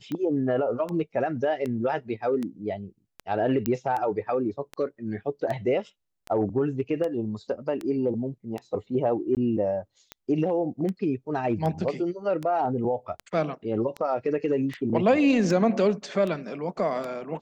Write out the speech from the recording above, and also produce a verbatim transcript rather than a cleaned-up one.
في ان رغم الكلام ده ان الواحد بيحاول يعني على الاقل بيسعى او بيحاول يفكر انه يحط اهداف او جولز كده للمستقبل، ايه اللي ممكن يحصل فيها وايه اللي إيه اللي هو ممكن يكون عايزه منطقي بغض النظر بقى عن الواقع. فعلا. يعني الواقع كده كده ليه كلمته يعني. والله زي ما انت قلت فعلا الواقع الواقع